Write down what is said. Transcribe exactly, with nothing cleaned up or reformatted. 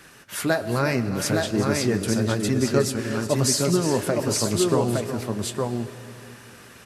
flat line essentially this year, twenty nineteen, because of a slew of factors from a strong